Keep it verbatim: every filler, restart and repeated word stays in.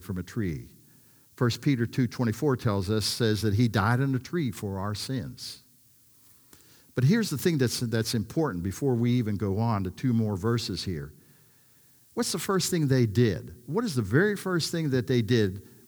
from a tree. First Peter two twenty-four tells us, says that he died on a tree for our sins. But here's the thing that's, that's important before we even go on to two more verses here. What's the first thing they did? What is the very first thing that they did